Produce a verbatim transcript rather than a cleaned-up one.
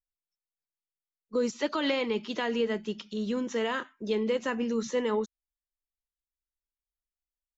Goizeko lehen ekitaldietatik iluntzera, jendetza bildu zen eguzkia ikusten.